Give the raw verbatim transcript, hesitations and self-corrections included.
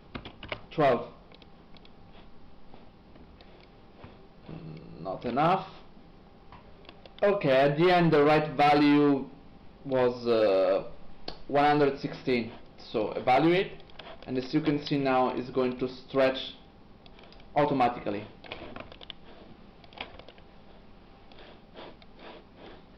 twelve. Not enough. Okay, at the end the right value was uh, one hundred sixteen. So evaluate, and as you can see now it's going to stretch automatically.